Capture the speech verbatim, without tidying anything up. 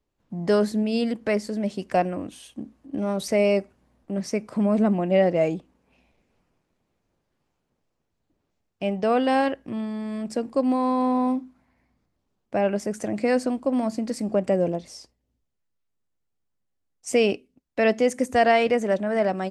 Dos mil pesos mexicanos. No sé, no sé cómo es la moneda de ahí. En dólar, mm, son como, para los extranjeros son como ciento cincuenta dólares. Sí, pero tienes que estar ahí desde las nueve de la mañana.